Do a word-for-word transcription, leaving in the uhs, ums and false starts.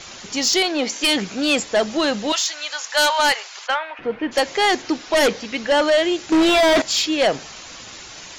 в течение всех дней с тобой больше не разговаривать, потому что ты такая тупая, тебе говорить не о чем.